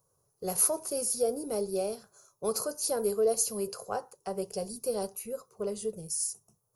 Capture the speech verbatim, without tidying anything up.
La fantaisie animalière entretient des relations étroites avec la littérature pour la jeunesse.